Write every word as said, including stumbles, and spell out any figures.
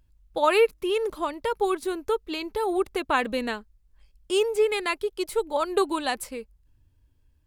পরের তিন ঘন্টা পর্যন্ত প্লেনটা উড়তে পারবে না। ইঞ্জিনে নাকি কিছু গণ্ডগোল আছে।